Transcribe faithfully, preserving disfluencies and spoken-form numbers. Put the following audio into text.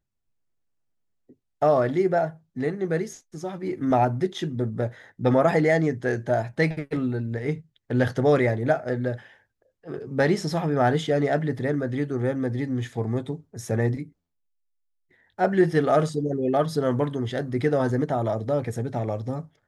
اه ليه بقى؟ لان باريس يا صاحبي ما عدتش ب... ب... بمراحل يعني ت- تحتاج ال... ال- ايه الاختبار يعني. لا ال... باريس يا صاحبي معلش يعني قابلت ريال مدريد، والريال مدريد مش فورمته السنه دي. قابلت الارسنال، والارسنال برضو مش قد كده، وهزمتها على ارضها، كسبتها على ارضها.